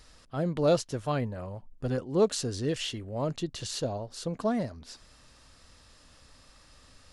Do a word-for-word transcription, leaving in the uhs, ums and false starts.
I'm blessed if I know, but it looks as if she wanted to sell some clams.